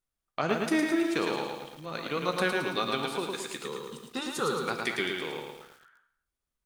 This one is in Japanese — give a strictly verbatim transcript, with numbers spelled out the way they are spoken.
ある程度以上、まあいろんな食べ物何でもそうですけど、一定以上になってくると、